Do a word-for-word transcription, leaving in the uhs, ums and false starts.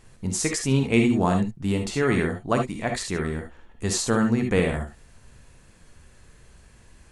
In sixteen eighty-one, the interior, like the exterior, is sternly bare.